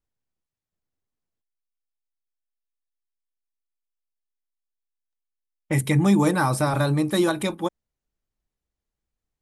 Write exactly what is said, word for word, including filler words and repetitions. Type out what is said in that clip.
Es que es muy buena, o sea, realmente yo al que puedo